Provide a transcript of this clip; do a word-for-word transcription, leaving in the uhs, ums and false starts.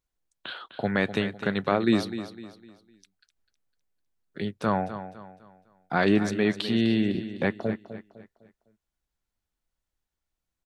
cometem canibalismo. Então, aí eles meio que é com-